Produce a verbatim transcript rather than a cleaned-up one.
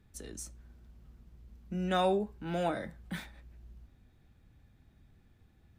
No more.